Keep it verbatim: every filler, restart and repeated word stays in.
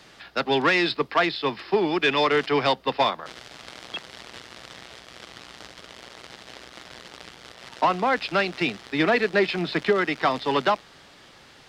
that will raise the price of food in order to help the farmer. On March nineteenth, the United Nations Security Council adopted